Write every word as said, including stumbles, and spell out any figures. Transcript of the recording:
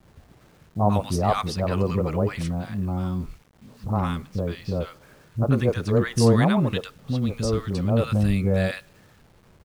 almost the opposite, got a little bit away from that in my own time and space. So I think that's a great story, and I wanted to swing us over to another thing that